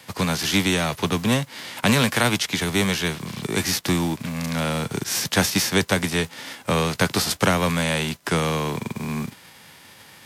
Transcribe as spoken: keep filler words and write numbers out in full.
ako nás živia a podobne. A nielen kravičky, že vieme, že existujú časti sveta, kde takto sa správame aj k